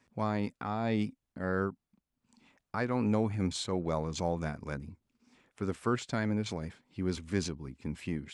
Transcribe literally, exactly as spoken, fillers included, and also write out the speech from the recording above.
Why, I, er, I don't know him so well as all that, Letty. For the first time in his life, he was visibly confused.